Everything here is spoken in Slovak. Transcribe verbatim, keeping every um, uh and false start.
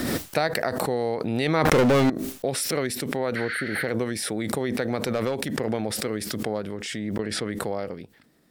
tak ako nemá problém ostro vystupovať voči Richardovi Sulíkovi, tak má teda veľký problém ostro vystupovať voči Borisovi Kollárovi.